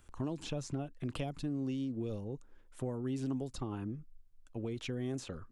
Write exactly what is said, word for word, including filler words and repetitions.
Colonel Chestnut and Captain Lee will, for a reasonable time, await your answer.